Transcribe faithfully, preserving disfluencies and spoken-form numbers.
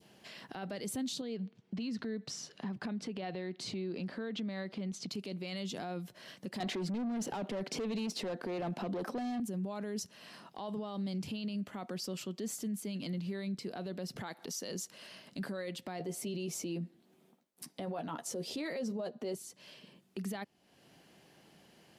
Uh, but essentially, these groups have come together to encourage Americans to take advantage of the country's numerous outdoor activities to recreate on public lands and waters, all the while maintaining proper social distancing and adhering to other best practices encouraged by the C D C and whatnot. So here is what this exact